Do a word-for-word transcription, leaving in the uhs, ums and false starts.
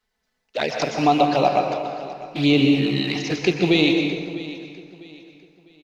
a estar fumando a cada rato. Y el estrés que tuve